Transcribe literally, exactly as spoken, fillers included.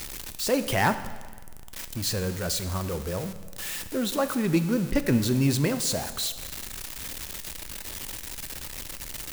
"Say, Cap," he said, addressing Hondo Bill, "there's likely to be good pickings in these mail sacks."